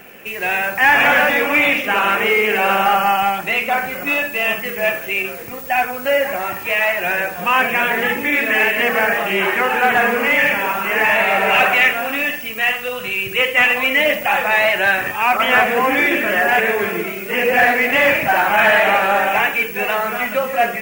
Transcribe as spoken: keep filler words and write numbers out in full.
oui, Charlie, mais quand tu peux bien divertir toute la journée entière, moi quand je peux bien divertir toute la journée entière, a bien voulu s'y mettre au lit, déterminer sa affaire, a bien voulu s'y mettre au lit, déterminer sa affaire, quand il peut rendre auprès du